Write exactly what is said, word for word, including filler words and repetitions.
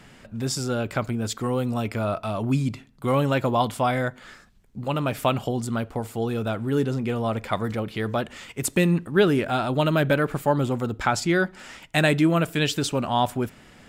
This is a company that's growing like a, a weed, growing like a wildfire. One of my fun holds in my portfolio that really doesn't get a lot of coverage out here, but it's been really uh, one of my better performers over the past year. And I do want to finish this one off with